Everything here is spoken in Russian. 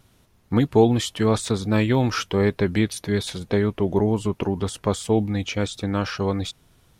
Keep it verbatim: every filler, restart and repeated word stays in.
Мы полностью осознаем, что это бедствие создает угрозу трудоспособной части нашего населения.